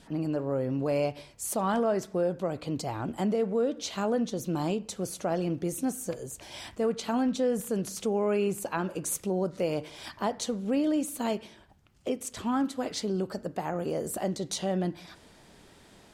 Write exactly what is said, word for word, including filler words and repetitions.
in the room where silos were broken down and there were challenges made to Australian businesses. There were challenges and stories um, explored there uh, to really say it's time to actually look at the barriers and determine